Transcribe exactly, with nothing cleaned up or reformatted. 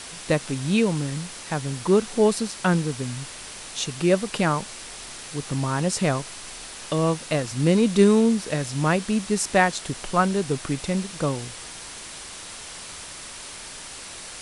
that the yeomen having good horses under them should give account, with the miners' help, of as many Doones as might be dispatched to plunder the pretended gold.